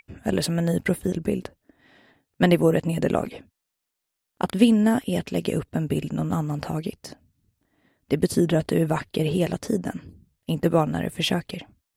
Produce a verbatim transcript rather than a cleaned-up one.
eller som en ny profilbild. Men det vore ett nederlag. Att vinna är att lägga upp en bild någon annan tagit. Det betyder att du är vacker hela tiden, inte bara när du försöker.